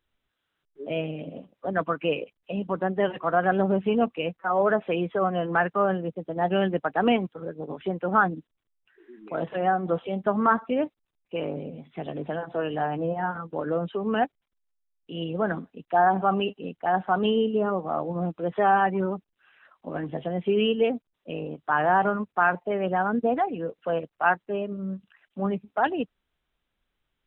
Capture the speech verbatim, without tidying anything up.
Eh, bueno, porque es importante recordar a los vecinos que esta obra se hizo en el marco del bicentenario del departamento, de los doscientos años. Por eso eran doscientos mástiles que se realizaron sobre la avenida Boulogne-sur-Mer, y bueno, y cada, fami y cada familia o algunos empresarios, organizaciones civiles, eh, pagaron parte de la bandera y fue parte municipal y